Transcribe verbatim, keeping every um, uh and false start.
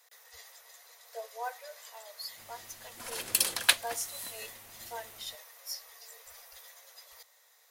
The wardrobe house once contained custom-made furnishings.